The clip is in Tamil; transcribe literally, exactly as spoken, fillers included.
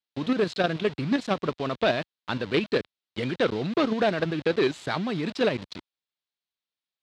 புது ரெஸ்டாரண்ட்ல டின்னர் சாப்பிட போனப்ப அந்த வெயிட்டர் என்கிட்ட ரொம்ப ரூடா நடந்துகிட்டது செம்ம எரிச்சலாயிடுச்சு.